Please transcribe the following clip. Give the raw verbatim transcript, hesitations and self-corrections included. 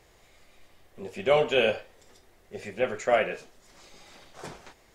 And if you don't, uh, if you've never tried it,